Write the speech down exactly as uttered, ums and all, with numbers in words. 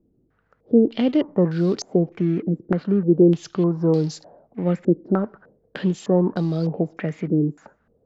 He added that road safety, especially within school zones, was a top concern among his residents.